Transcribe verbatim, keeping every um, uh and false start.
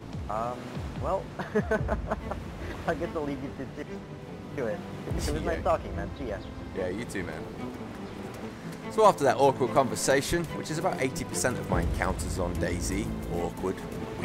Um, well, I guess I'll leave you to do it. It was yeah. nice talking, man. See ya. Yeah, you too, man. So after that awkward conversation, which is about eighty percent of my encounters on DayZ, awkward,